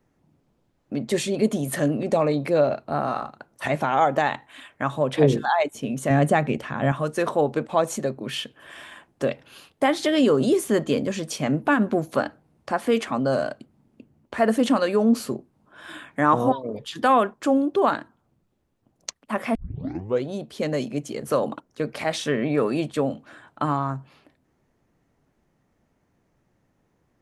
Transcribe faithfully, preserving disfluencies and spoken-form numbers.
就是一个底层遇到了一个呃财阀二代，然后产生了爱情，想要嫁给他，然后最后被抛弃的故事。对，但是这个有意思的点就是前半部分它非常的拍的非常的庸俗，然后哦，直到中段。文艺片的一个节奏嘛，就开始有一种啊、